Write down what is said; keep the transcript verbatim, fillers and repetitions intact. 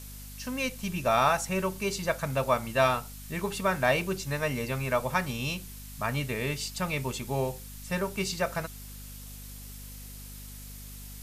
추미애티비가 새롭게 시작한다고 합니다. 일곱 시 반 라이브 진행할 예정이라고 하니 많이들 시청해보시고 새롭게 시작하는